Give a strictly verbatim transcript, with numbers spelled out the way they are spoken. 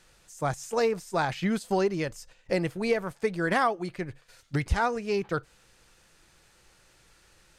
slash slaves slash useful idiots. And if we ever figure it out, we could retaliate or